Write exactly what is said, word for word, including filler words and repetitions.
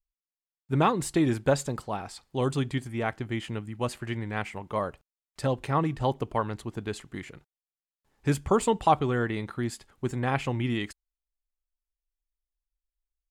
The Mountain State is best in class, largely due to the activation of the West Virginia National Guard to help county health departments with the distribution. His personal popularity increased with the national media